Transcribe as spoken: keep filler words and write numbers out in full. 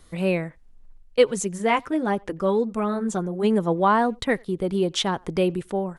hair. It was exactly like the gold bronze on the wing of a wild turkey that he had shot the day before.